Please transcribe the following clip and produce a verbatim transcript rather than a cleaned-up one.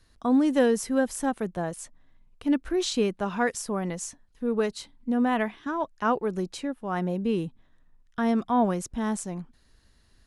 Only those who have suffered thus can appreciate the heart soreness through which, no matter how outwardly cheerful I may be, I am always passing.